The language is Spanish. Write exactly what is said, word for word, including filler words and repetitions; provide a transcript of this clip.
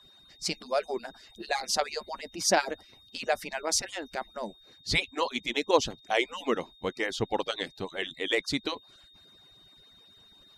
sin duda alguna, la han sabido monetizar y la final va a ser en el Camp Nou. Sí, no, y tiene cosas, hay números pues, que soportan esto. El, el éxito